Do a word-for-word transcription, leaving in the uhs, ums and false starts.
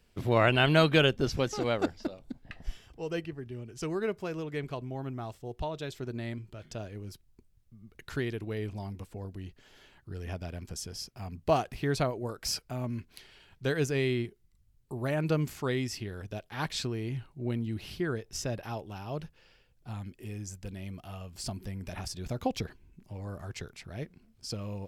before, and I'm no good at this whatsoever. So, well, thank you for doing it. So we're going to play a little game called Mormon Mouthful. Apologize for the name, but uh, it was created way long before we really had that emphasis. Um, but here's how it works. Um, there is a random phrase here that actually, when you hear it said out loud, um, is the name of something that has to do with our culture or our church, right? So